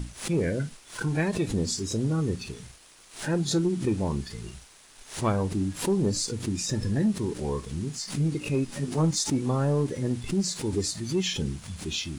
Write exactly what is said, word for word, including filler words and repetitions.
Here, combativeness is a nullity, absolutely wanting, while the fullness of the sentimental organs indicate at once the mild and peaceful disposition of the sheep.